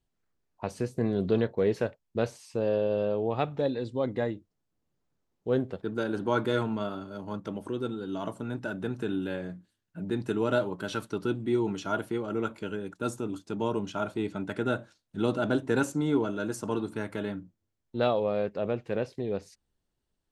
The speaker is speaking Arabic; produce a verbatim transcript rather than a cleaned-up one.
حسسني ان الدنيا كويسة بس آه، وهبدأ الاسبوع الجاي. وانت؟ تبدأ الأسبوع الجاي. هم هو أنت المفروض اللي أعرفه إن أنت قدمت ال... قدمت الورق وكشفت طبي ومش عارف إيه، وقالوا لك اجتزت الاختبار ومش عارف إيه، فأنت كده اللي هو اتقبلت رسمي ولا لسه برضو فيها كلام؟ لا، واتقابلت رسمي بس.